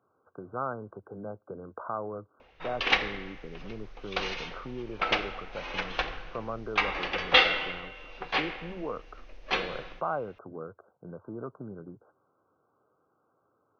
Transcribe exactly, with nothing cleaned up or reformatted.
designed to connect and empower backstage and administrative and creative theater professionals from underrepresented backgrounds. If you work or aspire to work in the theater community,